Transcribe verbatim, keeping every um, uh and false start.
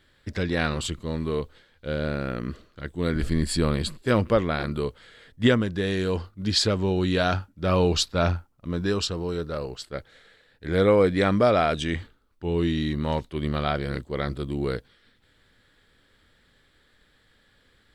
italiano secondo eh, alcune definizioni. Stiamo parlando di Amedeo di Savoia d'Aosta, Amedeo Savoia d'Aosta, l'eroe di Ambalagi, poi morto di malaria nel quarantadue.